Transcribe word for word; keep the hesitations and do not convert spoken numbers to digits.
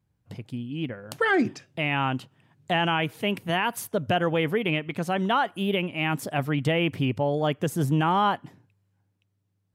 picky eater. Right. And and I think that's the better way of reading it, because I'm not eating ants every day, people. Like, this is not